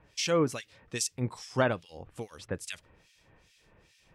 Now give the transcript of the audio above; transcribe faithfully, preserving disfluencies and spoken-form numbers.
shows like this incredible force that's different.